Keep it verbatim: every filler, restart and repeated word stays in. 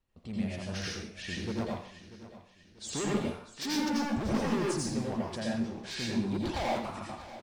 地面上的水是一个道理。所以啊，蜘蛛不会对自己的网粘住，是有一套打法。